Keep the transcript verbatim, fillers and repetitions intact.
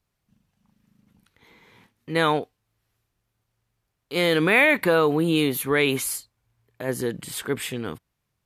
Now, in America, we use race as a description of